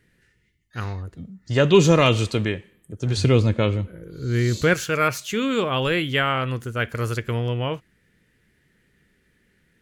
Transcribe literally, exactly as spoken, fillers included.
От. Я дуже раджу тобі. Я тобі серйозно кажу. Перший раз чую, але я, ну ти так розрекламував.